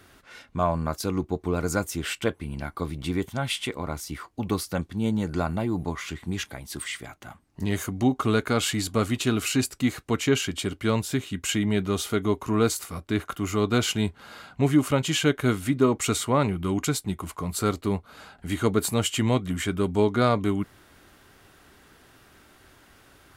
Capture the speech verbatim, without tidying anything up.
Ma on na celu popularyzację szczepień na COVID dziewiętnaście oraz ich udostępnienie dla najuboższych mieszkańców świata. Niech Bóg, lekarz i Zbawiciel wszystkich, pocieszy cierpiących i przyjmie do swego królestwa tych, którzy odeszli, mówił Franciszek w wideoprzesłaniu do uczestników koncertu. W ich obecności modlił się do Boga, aby